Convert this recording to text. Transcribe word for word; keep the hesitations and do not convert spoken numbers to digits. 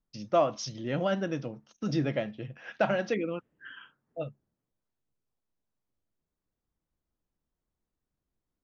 挤到挤连弯的那种刺激的感觉。当然这个东西，嗯